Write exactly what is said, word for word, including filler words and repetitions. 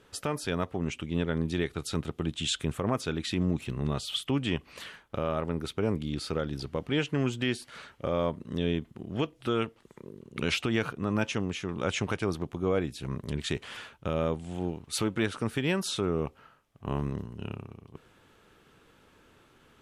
станции. Я напомню, что генеральный директор Центра политической информации Алексей Мухин у нас в студии. Армен Гаспарян, Гия Саралидзе по-прежнему здесь. Вот что я, на чем еще, о чем хотелось бы поговорить, Алексей. В свою пресс-конференцию